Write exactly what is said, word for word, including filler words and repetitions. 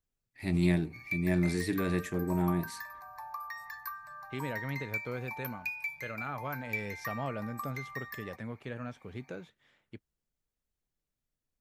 Genial, genial. No sé si lo has hecho alguna vez. Sí, mira que me interesa todo ese tema. Pero nada, Juan, eh, estamos hablando entonces porque ya tengo que ir a hacer unas cositas